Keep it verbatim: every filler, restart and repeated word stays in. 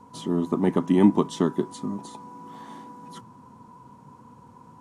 that make up the input circuit. So it's